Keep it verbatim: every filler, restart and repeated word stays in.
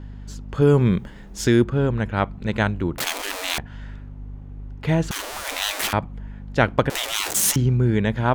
เพิ่มซื้อเพิ่มนะครับในการดูดแค่ครับจากปกติ สี่หมื่น นะครับ